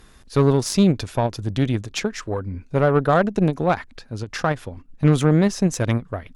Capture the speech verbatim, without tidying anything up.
So little seemed to fall to the duty of the churchwarden that I regarded the neglect as a trifle, and was remiss in setting it right.